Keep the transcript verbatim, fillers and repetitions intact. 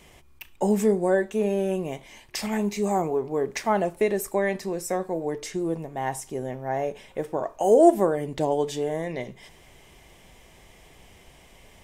overworking and trying too hard. We're, we're trying to fit a square into a circle. We're too in the masculine, right? If we're overindulging and